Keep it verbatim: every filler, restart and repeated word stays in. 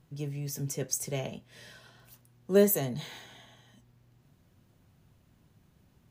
give you some tips today. Listen,